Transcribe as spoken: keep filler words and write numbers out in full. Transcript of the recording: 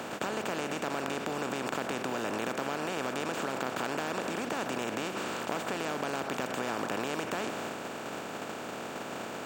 පල්ලේ කැලේදී තමන්ගේ පුහුණු වීම කටයුතු වල නිරත වන්නේ. ඒ වගේම ශ්‍රී ලංකා කණ්ඩායම ඉරිදා දිනේදී ඕස්ට්‍රේලියාව බලා පිටත්ව යාමට නියමිතයි.